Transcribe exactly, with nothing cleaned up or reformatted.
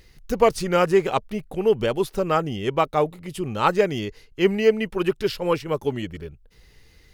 ভাবতে পারছি না যে আপনি কোনও ব্যবস্থা না নিয়ে বা কাউকে কিছু না জানিয়ে এমনি এমনি প্রোজেক্টের সময়সীমা কমিয়ে দিলেন।